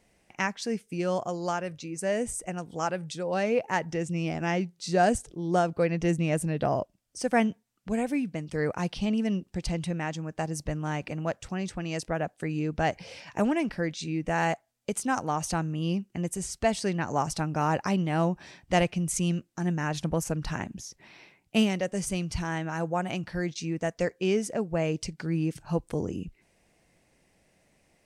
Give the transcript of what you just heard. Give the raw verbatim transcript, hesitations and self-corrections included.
actually feel a lot of Jesus and a lot of joy at Disney, and I just love going to Disney as an adult. So friend, whatever you've been through, I can't even pretend to imagine what that has been like and what twenty twenty has brought up for you, but I want to encourage you that it's not lost on me, and it's especially not lost on God. I know that it can seem unimaginable sometimes. And at the same time, I want to encourage you that there is a way to grieve hopefully.